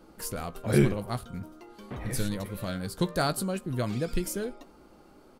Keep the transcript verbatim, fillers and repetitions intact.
Pixel ab. Muss man drauf achten. Wenn es dir nicht aufgefallen ist. Guck da zum Beispiel, wir haben wieder Pixel.